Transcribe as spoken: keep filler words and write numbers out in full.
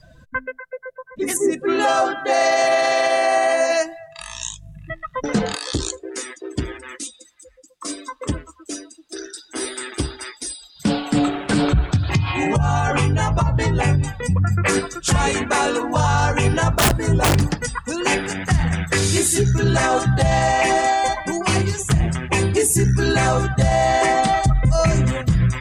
Disciple out there. War in a Babylon. Tribal war in a Babylon. Look at that. Disciple out there. What you say? Disciple out there.